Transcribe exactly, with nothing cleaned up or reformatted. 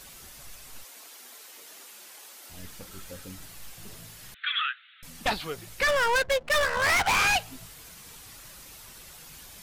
I accept your second. Come on! Yes, Whippy! Come on, Whippy! Come on, Whippy!